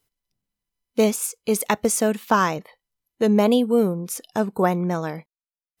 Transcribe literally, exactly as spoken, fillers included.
This is Episode five, The Many Wounds of Gwen Miller.